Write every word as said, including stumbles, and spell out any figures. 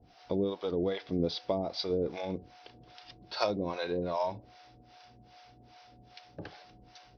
a little bit away from the spot so that it won't tug on it at all.